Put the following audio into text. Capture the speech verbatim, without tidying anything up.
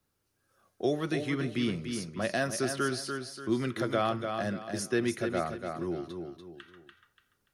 Over the Over human the beings, beings, my ancestors, Umen Kagan and Istemi Kagan, ruled.